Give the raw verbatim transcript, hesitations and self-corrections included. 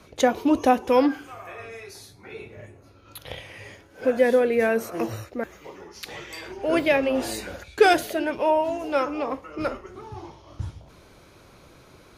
Csak mutatom, hogy a Roli az... Oh, ugyanis... Köszönöm! Ó, oh, na, na, na!